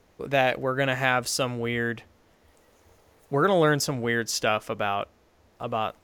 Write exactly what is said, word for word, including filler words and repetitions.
that we're going to have some weird, we're going to learn some weird stuff about, about